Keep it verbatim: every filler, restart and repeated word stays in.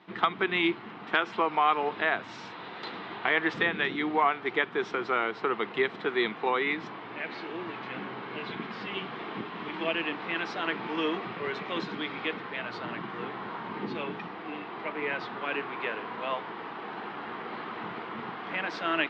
company Tesla Model S. I understand that you wanted to get this as a sort of a gift to the employees. Absolutely, Jim. As you can see, we bought it in Panasonic blue, or as close as we could get to Panasonic blue. So you probably ask, why did we get it? Well, Panasonic